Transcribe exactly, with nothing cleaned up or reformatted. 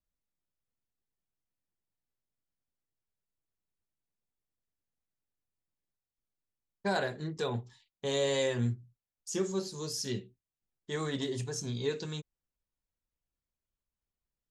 Cara, então, é, se eu fosse você, eu iria, tipo assim, eu também